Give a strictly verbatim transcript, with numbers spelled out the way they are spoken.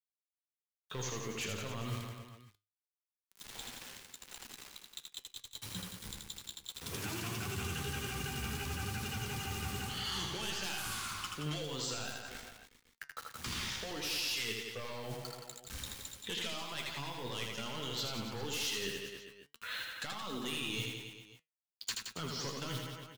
Go for a group shot, come on. What is that? What was that? Oh shit, bro. Just got on my combo like that. What is that bullshit? Golly. I'm fucked up.